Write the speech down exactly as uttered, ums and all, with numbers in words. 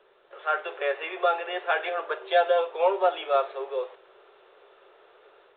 ਸਾਡੇ ਤੋਂ ਪੈਸੇ ਵੀ ਮੰਗਦੇ ਆ। ਸਾਡੇ ਹੁਣ ਬੱਚਿਆਂ ਦਾ ਕੌਣ ਵਾਲੀ ਵਾਰਸ ਹੋਊਗਾ?